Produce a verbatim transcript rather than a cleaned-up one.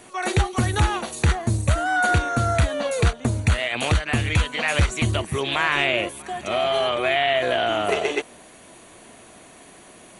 Eh, monta nel grido, tira besito, plumaje. Oh, bello.